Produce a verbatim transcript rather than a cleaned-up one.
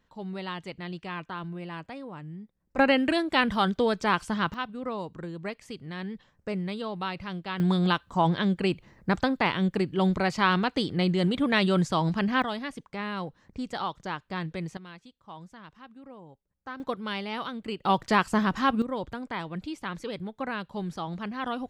คมเวลา เจ็ดนาฬิกาตามเวลาไต้หวันประเด็นเรื่องการถอนตัวจากสหภาพยุโรปหรือ Brexit นั้นเป็นนโยบายทางการเมืองหลักของอังกฤษนับตั้งแต่อังกฤษลงประชามติในเดือนมิถุนายน สองพันห้าร้อยห้าสิบเก้า ที่จะออกจากการเป็นสมาชิกของสหภาพยุโรปตามกฎหมายแล้วอังกฤษออกจากสหภาพยุโรปตั้งแต่วันที่ สามสิบเอ็ด มกราคม สองพันห้าร้อยหก